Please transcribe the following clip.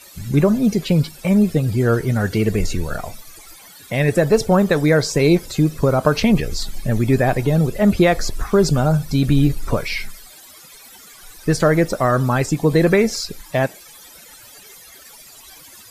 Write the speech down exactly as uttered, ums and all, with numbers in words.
We don't need to change anything here in our database U R L. And it's at this point that we are safe to put up our changes. And we do that again with npx prisma db push. This targets our MySQL database at